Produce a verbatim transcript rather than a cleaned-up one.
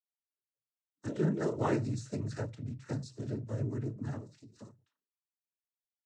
I don't know why these things have to be transmitted by word of mouth, he thought.